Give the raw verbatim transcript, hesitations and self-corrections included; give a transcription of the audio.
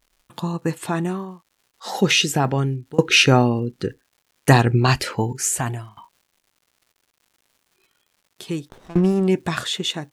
قاب فنا خوش زبان بگشاد در مدح و ثنا. کی کمین بخششت